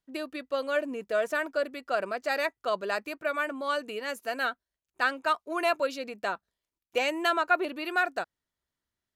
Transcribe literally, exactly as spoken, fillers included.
दिवपी पंगड नितळसाण करपी कर्मचाऱ्यांक कबलाती प्रमाण मोल दिनासतना तांकां उणे पयशे दिता तेन्ना म्हाका भिरभिरी मारता.